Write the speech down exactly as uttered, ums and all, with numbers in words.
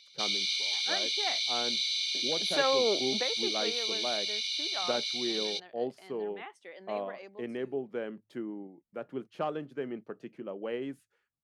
coming from, right? Oh, shit. And what type so of books will I select was, that will and their, also and master, and they uh, were able enable to... them to, that will challenge them in particular ways,